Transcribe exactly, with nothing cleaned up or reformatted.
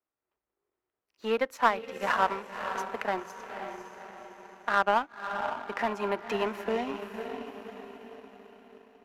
Jede Zeit, die wir haben, ist begrenzt. Aber wir können sie mit dem füllen,